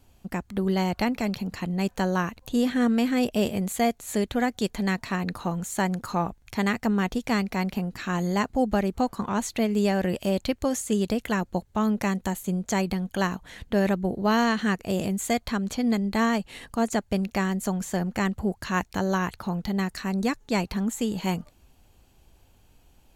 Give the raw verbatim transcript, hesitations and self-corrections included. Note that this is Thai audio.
กับดูแลด้านการแข่งขันในตลาดที่ห้ามไม่ให้ เอ เอ็น ซี ซื้อธุรกิจธนาคารของ Suncorp คณะกรรมาธิการการแข่งขันและผู้บริโภคของออสเตรเลียหรือ เอ ซี ซี ซี ได้กล่าวปกป้องการตัดสินใจดังกล่าวโดยระบุว่าหาก เอ เอ็น ซี ทำเช่นนั้นได้ก็จะเป็นการส่งเสริมการผูกขาดตลาดของธนาคารยักษ์ใหญ่ทั้งสี่แห่ง